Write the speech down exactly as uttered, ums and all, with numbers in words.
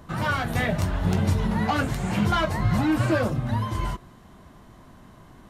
Een slap